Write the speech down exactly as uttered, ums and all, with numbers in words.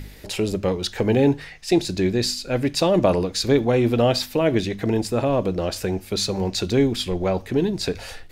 As the boat was coming in, it seems to do this every time by the looks of it. Wave a nice flag as you're coming into the harbour. Nice thing for someone to do, sort of welcoming into it.